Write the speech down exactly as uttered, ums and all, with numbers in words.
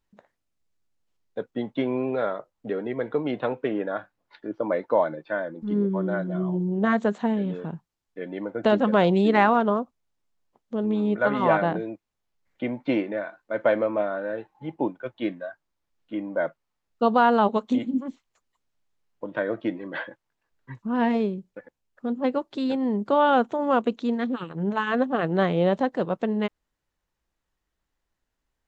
แต่จริงๆอ่ะเดี๋ยวนี้มันก็มีทั้งปีนะคือสมัยก่อนอ่ะใช่มันอืกินเฉพาะหน้าหนามวน่าจะใช่เดี๋ยวนี้ค่ะเดี๋ยวนี้มันก็แต่กินสมัยนี้กันทั้งปีแล้วอะเนาะมันมีอืมแล้ตวอีกลอดอะอย่างหนึ่งกิมจิเนี่ยไปไปมามาๆนะญี่ปุ่นก็กินนะกินแบบก็บ้านเราก็กิที่น คนไทยก็กินใช่ไหมใช่คนไทยก็กินก็ต้องมาไปกินอาหารร้านอาหารไหนนะถ้าเกิดว่าเป็นแนว